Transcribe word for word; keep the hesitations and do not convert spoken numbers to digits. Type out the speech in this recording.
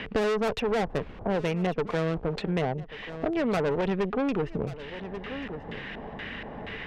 Boys ought to rough it, or they never grow up into men, and your mother would have agreed with me.